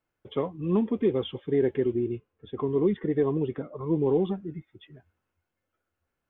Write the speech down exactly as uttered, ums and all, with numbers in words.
Perciò non poteva soffrire Cherubini, che secondo lui scriveva musica rumorosa e difficile.